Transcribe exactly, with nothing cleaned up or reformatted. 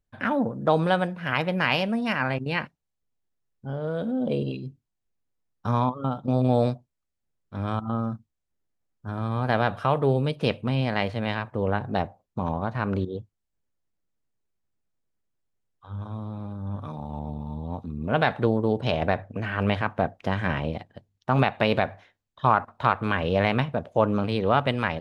เอ้าดมแล้วมันหายไปไหนเนี่ยอะไรเงี้ยเอ้ยอ๋องงงๆอ๋ออ๋อแต่แบบเขาดูไม่เจ็บไม่อะไรใช่ไหมครับดูแลวแบบหมอก็ทำดีอ๋ออ๋ออืมแล้วแบบดูดูแผลแบบนานไหมครับแบบจะหายอะต้องแบบไปแบบถอดถอดไหมอะไรไหมแบบคนบางทีหรือว่าเป็นไหม